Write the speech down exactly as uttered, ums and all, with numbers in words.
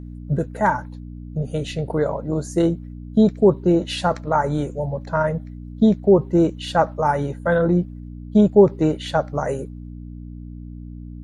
The cat in Haitian Creole. You will say ki kote chat la ye one more time. Ki kote chat la ye. Finally, ki kote chat la ye.